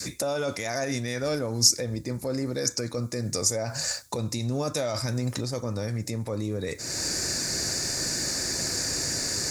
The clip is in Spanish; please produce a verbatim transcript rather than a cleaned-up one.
Y todo lo que haga dinero lo uso, en mi tiempo libre estoy contento. O sea, continúo trabajando incluso cuando es mi tiempo libre.